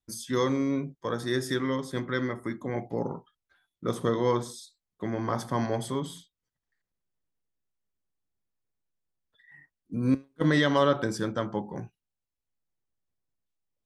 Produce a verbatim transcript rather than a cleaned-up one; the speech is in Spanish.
por así decirlo, siempre me fui como por los juegos como más famosos. Nunca me ha llamado la atención tampoco.